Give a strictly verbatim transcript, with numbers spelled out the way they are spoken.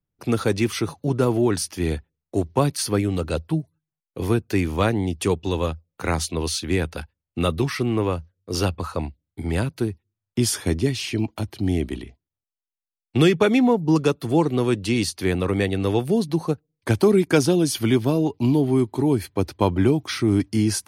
находивших удовольствие купать свою наготу в этой ванне теплого красного света, надушенного запахом мяты, исходящим от мебели. Но и помимо благотворного действия нарумяненного воздуха, который, казалось, вливал новую кровь под поблекшую и истлевшую